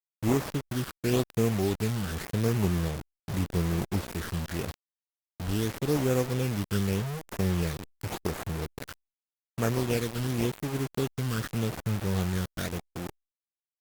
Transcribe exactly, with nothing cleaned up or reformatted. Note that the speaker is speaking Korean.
예수 그리스도의 그 모든 말씀을 묻는 믿음이 있으신지요? 무엇으로 여러분의 믿음을 공유할 수 있습니까? 만약 여러분이 예수 그리스도의 그 말씀을 순종하며 따르고